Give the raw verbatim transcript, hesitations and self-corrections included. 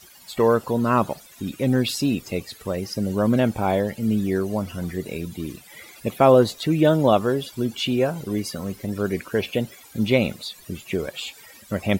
Historical novel. The Inner Sea takes place in the Roman Empire in the year one hundred A D. It follows two young lovers, Lucia, a recently converted Christian, and James, who's Jewish. Northampton